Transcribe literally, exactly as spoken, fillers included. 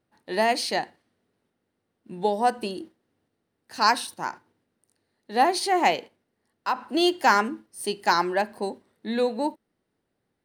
रहस्य बहुत ही खास था। रहस्य है अपने काम से काम रखो, लोगों